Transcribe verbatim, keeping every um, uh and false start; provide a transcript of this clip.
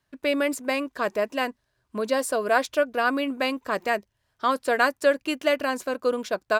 Payments bank खात्यांतल्यान म्हज्या सौराष्ट्र ग्रामीण बँक खात्यांत हांव चडांत चड कितले ट्रान्स्फर करूंक शकतां?